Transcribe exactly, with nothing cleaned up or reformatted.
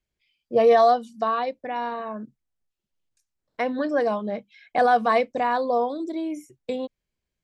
E aí ela vai pra. É muito legal, né? Ela vai pra Londres